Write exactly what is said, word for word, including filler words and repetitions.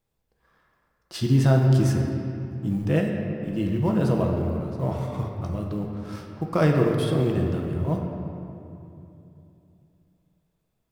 지리산 기슭인데 이게 일본에서 만든 거라서 아마도 홋카이도로 추정이 된다면